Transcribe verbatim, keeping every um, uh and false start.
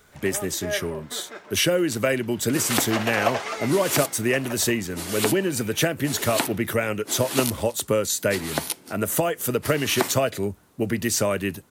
Business Insurance. The show is available to listen to now and right up to the end of the season, when the winners of the Champions Cup will be crowned at Tottenham Hotspur Stadium and the fight for the Premiership title will be decided